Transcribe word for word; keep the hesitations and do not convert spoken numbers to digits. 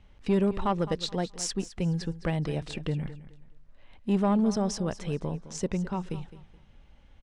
Fyodor Pavlovitch liked sweet things with brandy after dinner. Ivan was also at table, sipping coffee.